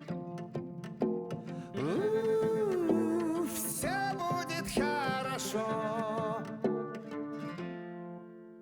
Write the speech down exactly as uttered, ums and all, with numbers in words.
У-у-у, все будет хорошо.